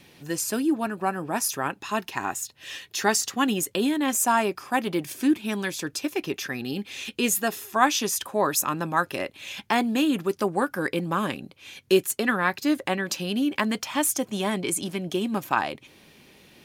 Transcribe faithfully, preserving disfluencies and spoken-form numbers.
the So You Want to Run a Restaurant podcast. Trust twenty's A N S I accredited food handler certificate training is the freshest course on the market and made with the worker in mind. It's interactive, entertaining, and the test at the end is even gamified.